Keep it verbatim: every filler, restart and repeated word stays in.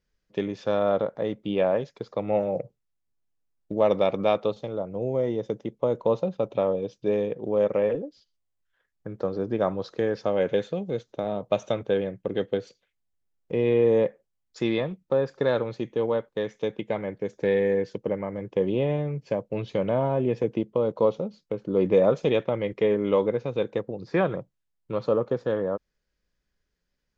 utilizar A P Is, que es como guardar datos en la nube y ese tipo de cosas a través de U R Ls. Entonces, digamos que saber eso está bastante bien, porque pues, eh, si bien puedes crear un sitio web que estéticamente esté supremamente bien, sea funcional y ese tipo de cosas, pues lo ideal sería también que logres hacer que funcione, no solo que se vea